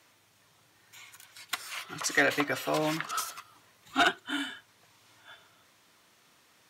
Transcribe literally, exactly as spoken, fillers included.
I have to get a bigger phone.